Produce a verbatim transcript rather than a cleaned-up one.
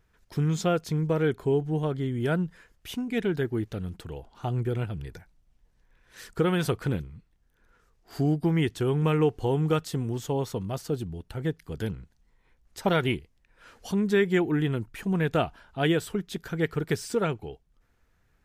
군사 징발을 거부하기 위한 핑계를 대고 있다는 투로 항변을 합니다. 그러면서 그는 후금이 정말로 범같이 무서워서 맞서지 못하겠거든 차라리 황제에게 올리는 표문에다 아예 솔직하게 그렇게 쓰라고